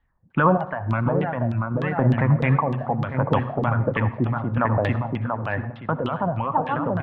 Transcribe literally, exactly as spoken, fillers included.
แล้วเวลาแตกมันไม่ได้เป็นมันไม่ได้เป็นเพ้งๆคมๆแบบกระจกมันจะเป็นชิ้นๆเราไปชิ้นๆเราไปแล้วแต่ลักษณะมันก็คงจะ